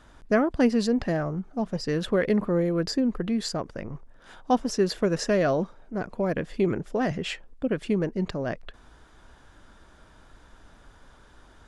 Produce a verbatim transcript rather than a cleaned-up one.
There are places in town, offices, where inquiry would soon produce something. Offices for the sale, not quite of human flesh, but of human intellect.